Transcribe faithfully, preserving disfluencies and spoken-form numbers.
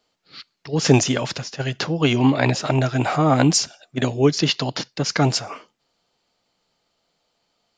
Stoßen sie auf das Territorium eines anderen Hahns, wiederholt sich dort das Ganze.